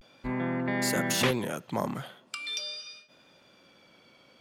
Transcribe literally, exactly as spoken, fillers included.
Сообщение от мамы.